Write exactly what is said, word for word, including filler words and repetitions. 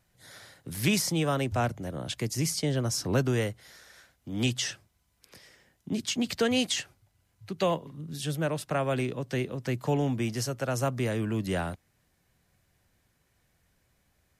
Vysnívaný partner náš. Keď zistím, že nás sleduje, nič. Nič, nikto nič. Tuto, že sme rozprávali o tej, o tej Kolumbii, kde sa teraz zabíjajú ľudia.